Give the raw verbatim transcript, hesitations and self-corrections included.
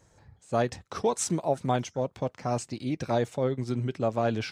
seit kurzem auf meinsportpodcast punkt de. Drei Folgen sind mittlerweile